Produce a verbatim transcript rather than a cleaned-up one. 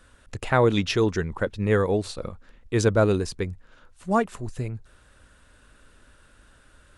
The cowardly children crept nearer also, Isabella lisping, "Frightful thing."